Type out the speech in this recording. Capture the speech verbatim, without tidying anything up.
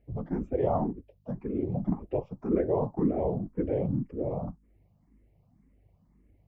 فاكهة سريعة وبتتاكل، ممكن أحطها في التلاجة وآكلها وكده يعني، بتبقى